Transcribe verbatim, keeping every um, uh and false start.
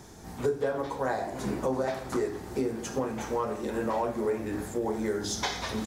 the Democrat elected in twenty twenty and inaugurated four years in